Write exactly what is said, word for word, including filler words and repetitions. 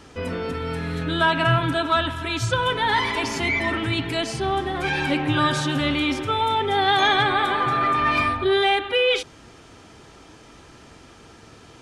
La grande voile frissonne et c'est pour lui que sonnent les cloches de Lisbonne. Les pigeons